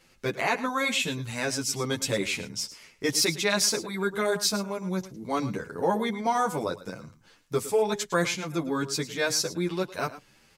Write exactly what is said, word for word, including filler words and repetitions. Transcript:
But admiration has its limitations. It suggests that we regard someone with wonder, or we marvel at them. The full expression of the word suggests that we look up